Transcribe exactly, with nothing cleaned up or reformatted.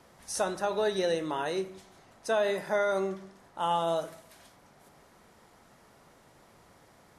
神透過耶利米就係向啊